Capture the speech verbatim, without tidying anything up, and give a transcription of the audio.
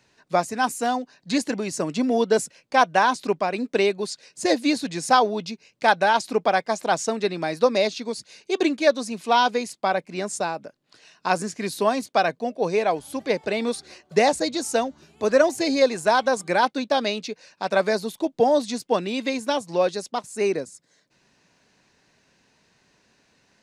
Vacinação, distribuição de mudas, cadastro para empregos, serviço de saúde, cadastro para castração de animais domésticos e brinquedos infláveis para a criançada. As inscrições para concorrer aos superprêmios dessa edição poderão ser realizadas gratuitamente através dos cupons disponíveis nas lojas parceiras.